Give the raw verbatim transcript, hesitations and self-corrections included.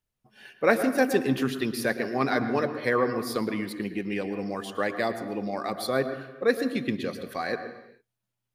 But I think that's an interesting second one. I'd want to pair him with somebody who's going to give me a little more strikeouts, a little more upside, but I think you can justify it.